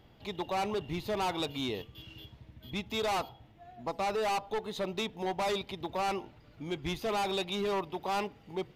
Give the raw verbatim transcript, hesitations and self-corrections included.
की दुकान में भीषण आग लगी है। बीती रात बता दें आपको कि संदीप मोबाइल की दुकान में भीषण आग लगी है और दुकान में